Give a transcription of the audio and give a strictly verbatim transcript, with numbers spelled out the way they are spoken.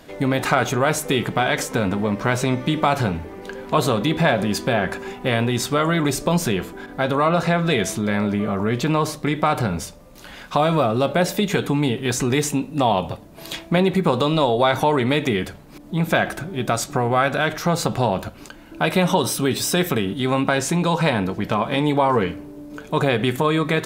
You may touch the right stick by accident when pressing B button. Also, D-pad is back and is very responsive. I'd rather have this than the original split buttons. However, the best feature to me is this knob. Many people don't know why Hori made it. In fact, it does provide extra support. I can hold switch safely even by single hand without any worry. Okay, before you get